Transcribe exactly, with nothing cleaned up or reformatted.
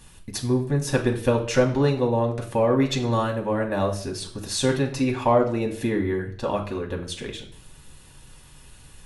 Its movements have been felt trembling along the far-reaching line of our analysis with a certainty hardly inferior to ocular demonstration.